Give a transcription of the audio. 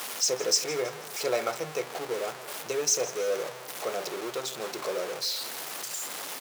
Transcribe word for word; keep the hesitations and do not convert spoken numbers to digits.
Se prescribe que la imagen de Kúbera debe ser de oro, con atributos multicolores.